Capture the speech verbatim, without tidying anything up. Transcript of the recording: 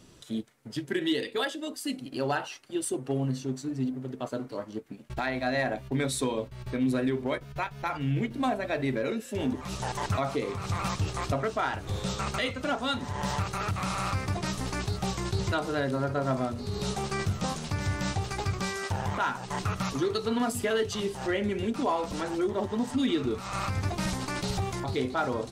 aqui de primeira, que eu acho que eu vou conseguir. Eu acho que eu sou bom nesse jogo suficiente pra poder passar o Thor de primeira. Tá aí, galera, começou. Temos ali o boy. Tá, tá muito mais H D, velho. Olha no fundo. Ok. Tá, prepara. Ei, tá travando. Nossa, tá, tá, tá travando. Tá. O jogo tá dando uma queda de frame muito alta, mas o jogo tá rodando fluido. Ok, parou.